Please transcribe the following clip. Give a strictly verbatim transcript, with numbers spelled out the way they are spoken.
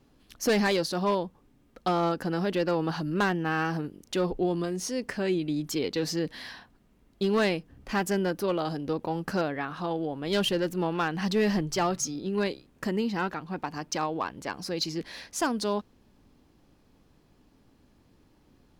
所以他有时候呃可能会觉得我们很慢啊，很就我们是可以理解，就是因为他真的做了很多功课，然后我们又学得这么慢，他就会很焦急，因为肯定想要赶快把它教完这样。所以其实上周